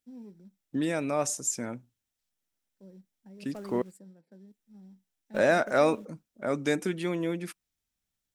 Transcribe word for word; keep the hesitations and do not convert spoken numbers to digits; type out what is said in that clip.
Juro, Minha Nossa Senhora. foi. Aí eu Que falei, coisa. você não vai fazer isso, não. É, É, é, o, exatamente. é o dentro de um ninho de